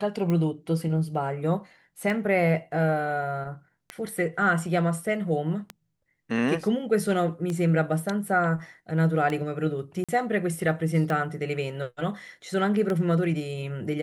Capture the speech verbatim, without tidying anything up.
quest'altro prodotto, se non sbaglio, sempre, eh, forse, ah, si chiama Stan Home, che Mm? comunque sono, mi sembra, abbastanza eh, naturali come prodotti. Sempre questi rappresentanti te li vendono. Ci sono anche i profumatori di- degli